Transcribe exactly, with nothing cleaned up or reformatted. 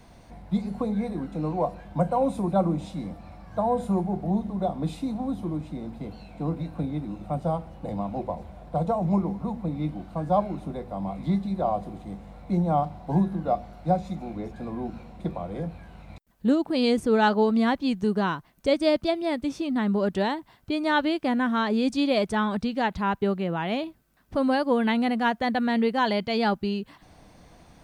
ဒီအခွင့်အရေးတွေကိုကျွန်တော်တို့ကမတောင်းဆိုတတ်လို့ရှိရင်တောင်းဆိုဖို့ဘုသူဒ္ဓမရှိဘူးဆိုလို့ရှိရင်ဖြင့်ကျွန်တော်ဒီအခွင့်အရေးတွေကိုခံစားနိုင်မှာမဟုတ်ပါဘူးဒါကြောင့်မို့လို့လူခွင့်အရေးကိုခံစားဖို့ဆိုတဲ့ကာမှာအရေးကြီးတာဆိုလို့ရှိရင်ပညာဘုသူဒ္ဓရရှိဖို့ပဲကျွန်တော်တို့ဖြစ်ပါတယ်လူခွင့်ရေးဆိုတာကိုအများပြည်သူကကြဲကြဲပြန့်ပြန့်သိရှိနိုင်ဖို့အတွက်ပညာပေးကဏ္ဍဟာအရေးကြီးတဲ့အကြောင်းအဓိကထားပြောခဲ့ပါတယ်ဖွင့်ပွဲကိုနိုင်ငံတကာတန်တမန်တွေကလည်းတက်ရောက်ပြီး